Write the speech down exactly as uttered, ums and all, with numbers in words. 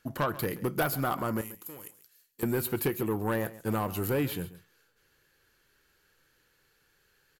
partake. But that's not my main point in this particular rant and observation.